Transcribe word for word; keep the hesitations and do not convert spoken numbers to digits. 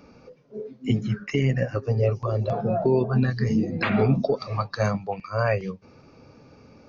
Igitera Abanyarwanda ubwoba n'agahinda n'uko amagambo nk'ayo